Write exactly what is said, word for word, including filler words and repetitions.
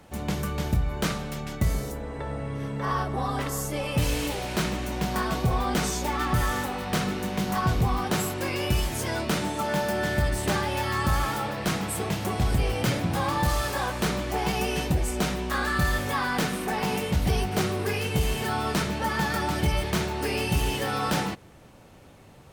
I wanna see.